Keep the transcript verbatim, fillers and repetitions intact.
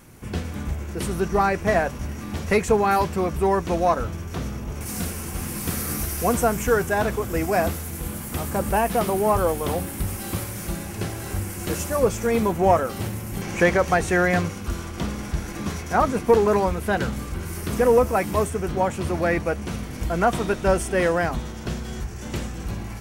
This is the dry pad. It takes a while to absorb the water. Once I'm sure it's adequately wet, I'll cut back on the water a little. There's still a stream of water. Shake up my cerium. Now I'll just put a little in the center. It's going to look like most of it washes away, but enough of it does stay around.